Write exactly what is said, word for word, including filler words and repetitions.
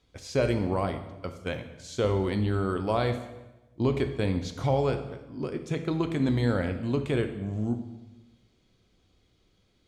setting right of things. So in your life, look at things, call it, take a look in the mirror and look at it